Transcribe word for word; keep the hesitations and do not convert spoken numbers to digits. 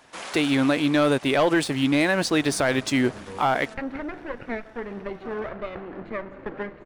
Update you and let you know that the elders have unanimously decided to uh,